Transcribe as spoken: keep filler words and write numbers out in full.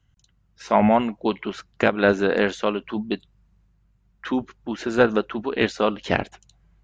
سامان قدوس قبل از ارسال توپ به توپ بوسه زد و توپ ارسال کرد.